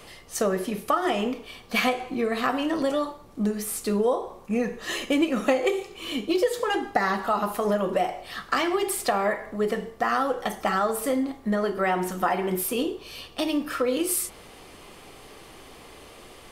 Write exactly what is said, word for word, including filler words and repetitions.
So if you find that you're having a little loose stool, anyway, you just want to back off a little bit. I would start with about a thousand milligrams of vitamin C and increase